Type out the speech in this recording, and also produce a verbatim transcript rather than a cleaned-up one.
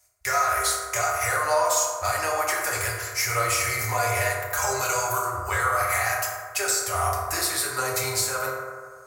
Guys, got hair loss? I know what you're thinking. Should I shave my head, comb it over, wear a hat? Just stop. This isn't nineteen seven.